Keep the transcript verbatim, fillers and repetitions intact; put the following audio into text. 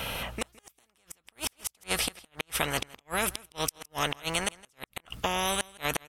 Moses then gives a brief history of humanity from the Torah of Babel to the wandering in the desert and all that there